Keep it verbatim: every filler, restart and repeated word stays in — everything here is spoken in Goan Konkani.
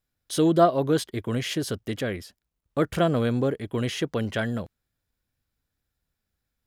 चवदा ऑगस्ट एकुणिशें सत्तेचाळीस, अठरा नोव्हेंबर एकुणिशें पंच्याण्णव